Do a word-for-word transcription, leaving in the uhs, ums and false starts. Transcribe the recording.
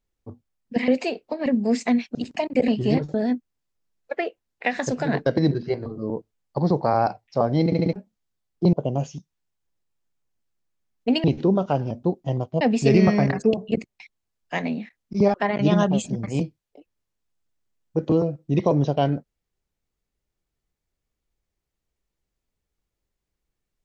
Berarti oh merebus anak ikan Jadi greget banget. Tapi kakak suka tapi, nggak? tapi dibersihin dulu. Aku suka, soalnya ini ini, ini pakai nasi. Ini Itu makannya tuh enaknya. ngabisin Jadi makannya nasi tuh gitu makanannya. iya. Makanan Jadi yang makan ngabisin ini nasi. betul. Jadi kalau misalkan